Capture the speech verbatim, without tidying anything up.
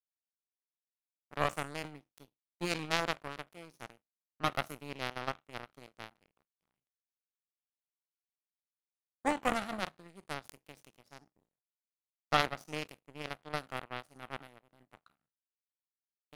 Roosan lemmikki, pieni naurakoira Keisari, makasi viileällä lattialla kieltään vilkuttain. Ulkona hämärtyi hitaasti keskikesän yö. Taivas liiketti vielä tulenkarvaisina Romajärven takana.